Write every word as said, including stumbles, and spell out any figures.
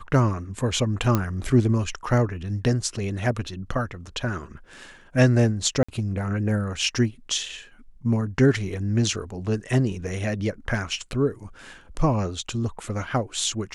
walked on for some time through the most crowded and densely inhabited part of the town, and then striking down a narrow street, more dirty and miserable than any they had yet passed through, paused to look for the house which